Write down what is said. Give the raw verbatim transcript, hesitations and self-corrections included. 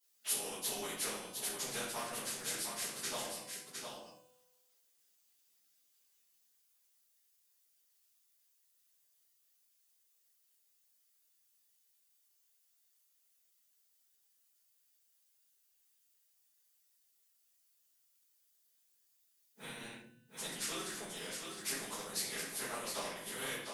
所所谓证，所谓中间发生了什么事情是不知道的，是不知道的。